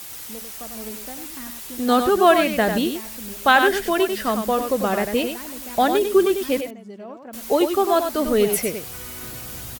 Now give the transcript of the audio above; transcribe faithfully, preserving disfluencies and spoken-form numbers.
নটবরের দাবি, পারস্পরিক সম্পর্ক বাড়াতে অনেকগুলি ক্ষেত্রে ঐকমত্য হয়েছে।